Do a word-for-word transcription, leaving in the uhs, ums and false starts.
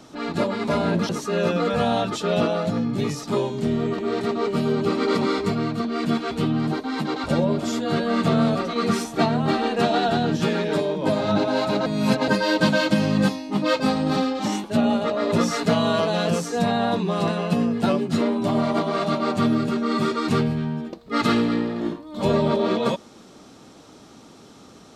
Domani se vraća nismo mi. Oče, mati stara Žehova, stao stara sama tam doma.